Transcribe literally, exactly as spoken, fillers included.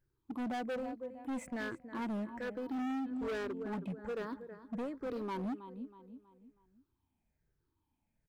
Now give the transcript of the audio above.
गोदावरी, कृष्णा आरो कावेरीनि गुवार बद्वीपफोरा बे बोरिमानि